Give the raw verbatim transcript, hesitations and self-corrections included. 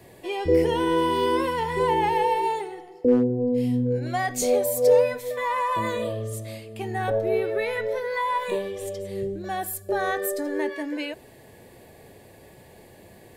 You could, my distant face cannot be replaced. My spots, don't let them be